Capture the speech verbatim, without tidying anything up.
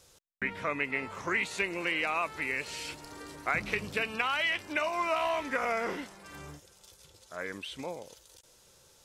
Becoming increasingly obvious. I can deny it no longer. I am small.